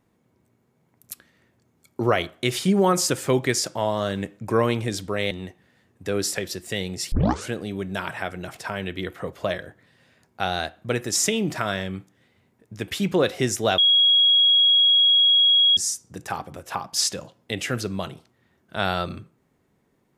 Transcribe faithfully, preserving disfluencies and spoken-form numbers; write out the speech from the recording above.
Right. If he wants to focus on growing his brand, those types of things, he definitely would not have enough time to be a pro player. Uh, but at the same time, the people at his level is the top of the top still in terms of money. Um,